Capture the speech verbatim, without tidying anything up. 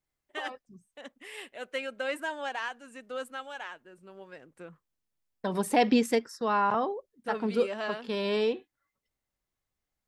Quantos? Eu tenho dois namorados e duas namoradas no momento. Então você é bissexual, tá Tô com du... bi, aham. Ok.